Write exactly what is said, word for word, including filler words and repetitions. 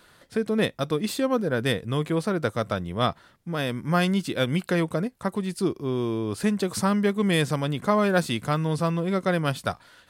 それとね、あと石山寺で農協された方には、毎日、あみっかよっかね、確実、先着さんびゃくめい様に可愛らしい観音さんの描かれました